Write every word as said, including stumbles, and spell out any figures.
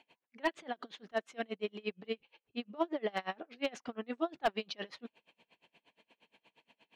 Grazie alla consultazione dei libri, i Baudelaire riescono ogni volta a vincere sul